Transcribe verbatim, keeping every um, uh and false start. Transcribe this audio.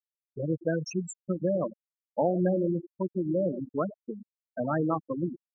Yet if thou shouldst prevail, all men in this perfect land bless thee, and I not the least.